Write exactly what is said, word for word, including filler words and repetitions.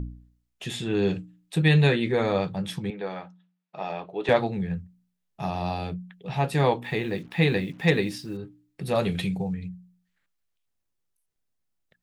就是这边的一个蛮出名的呃国家公园，啊、它叫佩雷佩雷佩雷斯，不知道你有听过没？